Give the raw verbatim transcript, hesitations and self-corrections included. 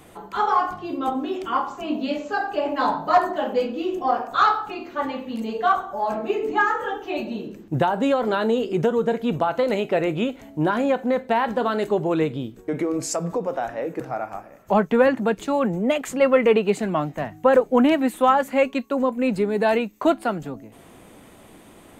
अब आपकी मम्मी आपसे ये सब कहना बंद कर देगी और आपके खाने पीने का और भी ध्यान रखेगी। दादी और नानी इधर उधर की बातें नहीं करेगी, ना ही अपने पैर दबाने को बोलेगी, क्योंकि उन सबको पता है कि था रहा है। और ट्वेल्थ बच्चों नेक्स्ट लेवल डेडिकेशन मांगता है, पर उन्हें विश्वास है कि तुम अपनी जिम्मेदारी खुद समझोगे।